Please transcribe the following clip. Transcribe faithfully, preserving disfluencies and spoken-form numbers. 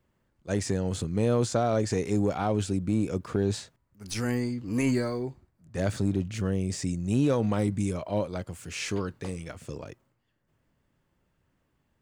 like I said, on some male side, like I said, it would obviously be a Chris. The Dream, Neo. Definitely the Dream. See, Neo might be a like a for sure thing, I feel like.